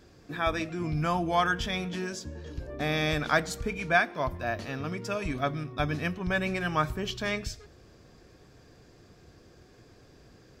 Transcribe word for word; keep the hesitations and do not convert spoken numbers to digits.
how they do no water changes, and I just piggybacked off that. And let me tell you, I've been, I've been implementing it in my fish tanks.